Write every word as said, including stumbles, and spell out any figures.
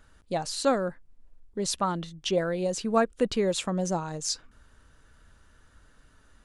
"Yes, sir," responded Jerry as he wiped the tears from his eyes.